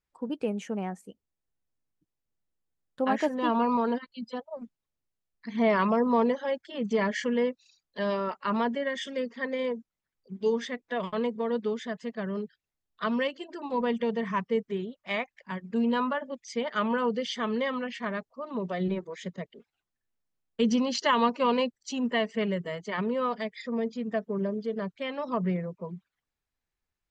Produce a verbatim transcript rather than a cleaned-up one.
খুবই টেনশনে আছি। তোমার কাছে আসলে কি আমার মনে হয় কি জানো, হ্যাঁ আমার মনে হয় কি যে আসলে আহ, আমাদের আসলে এখানে দোষ, একটা অনেক বড় দোষ আছে। কারণ আমরাই কিন্তু মোবাইলটা ওদের হাতে দেই, এক। আর দুই নাম্বার হচ্ছে আমরা ওদের সামনে আমরা সারাক্ষণ মোবাইল নিয়ে বসে থাকি। এই জিনিসটা আমাকে অনেক চিন্তায় ফেলে দেয়, যে আমিও এক সময় চিন্তা করলাম যে না, কেন হবে এরকম।